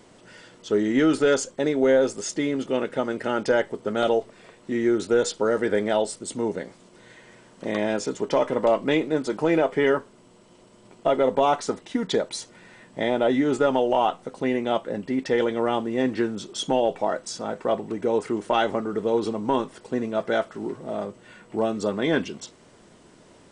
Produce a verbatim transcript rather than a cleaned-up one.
So you use this anywhere as the steam's going to come in contact with the metal. You use this for everything else that's moving. And since we're talking about maintenance and cleanup here, I've got a box of Q-tips, and I use them a lot for cleaning up and detailing around the engine's small parts. I probably go through five hundred of those in a month cleaning up after uh, runs on my engines.